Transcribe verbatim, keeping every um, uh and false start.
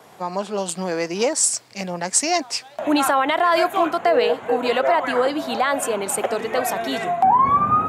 Vamos los nueve diez en un accidente. Unisabana Radio punto T V cubrió el operativo de vigilancia en el sector de Teusaquillo.